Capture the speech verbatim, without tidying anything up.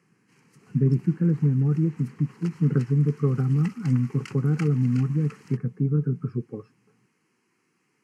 Verifica les memòries i fitxes resum de programa a incorporar a la memòria explicativa del pressupost.